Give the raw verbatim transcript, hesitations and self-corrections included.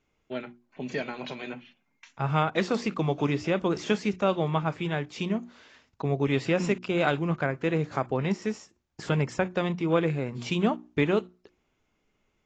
Bueno, funciona más o menos. Ajá, eso sí, como curiosidad, porque yo sí he estado como más afín al chino, como curiosidad sé Mm. que algunos caracteres japoneses son exactamente iguales en chino, pero